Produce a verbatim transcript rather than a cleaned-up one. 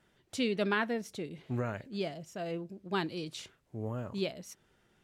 Two, the mothers too. Right. Yeah, so one each. Wow. Yes.